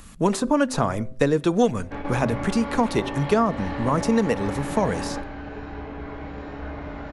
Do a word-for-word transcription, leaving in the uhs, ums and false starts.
Once upon a time, there lived a woman who had a pretty cottage and garden right in the middle of a forest.